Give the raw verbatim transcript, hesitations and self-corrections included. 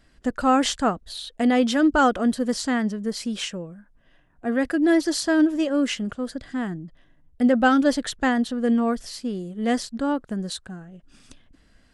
The car stops, and I jump out onto the sands of the seashore. I recognize the sound of the ocean close at hand, and the boundless expanse of the North Sea, less dark than the sky.